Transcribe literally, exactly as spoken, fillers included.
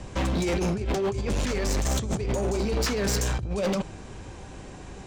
Yeah, to whip away your fears, to whip away your tears. When